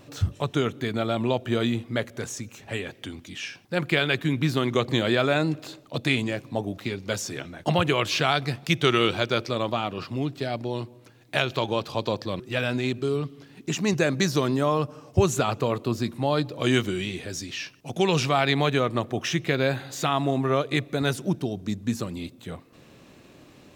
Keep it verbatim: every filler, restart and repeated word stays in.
A történelem lapjai megteszik helyettünk is. Nem kell nekünk bizonygatni a jelent, a tények magukért beszélnek. A magyarság kitörölhetetlen a város múltjából, eltagadhatatlan jelenéből, és minden bizonnyal hozzátartozik majd a jövőjéhez is. A kolozsvári Magyar Napok sikere számomra éppen ez utóbbit bizonyítja.